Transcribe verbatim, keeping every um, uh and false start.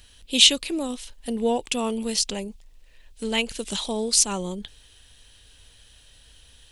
He shook him off and walked on whistling, the length of the whole salon.